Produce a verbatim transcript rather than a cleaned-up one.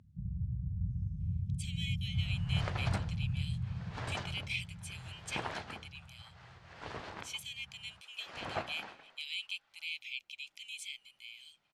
처마에 걸려있는 매조들이며 뒷뜰을 가득 채운 장독대들이며 시선을 끄는 풍경들 덕에 여행객들의 발길이 끊이지 않는데요.